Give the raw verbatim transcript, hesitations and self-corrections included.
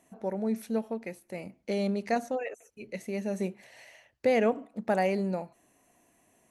por muy flojo que esté. En mi caso es- sí sí es así, pero para él no.